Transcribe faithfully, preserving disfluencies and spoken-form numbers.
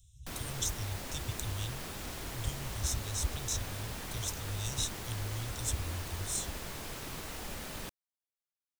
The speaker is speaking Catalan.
Es tracta típicament d'un passadís principal que es divideix en moltes branques.